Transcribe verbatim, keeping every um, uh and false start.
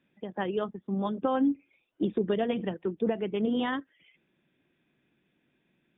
gracias a Dios es un montón, y superó la infraestructura que tenía.